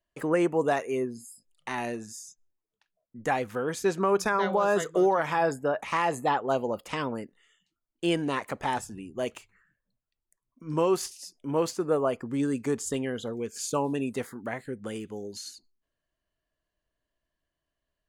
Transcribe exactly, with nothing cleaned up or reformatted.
label that is as diverse as Motown was, was like Motown. or has the has that level of talent in that capacity. Like most most of the like really good singers are with so many different record labels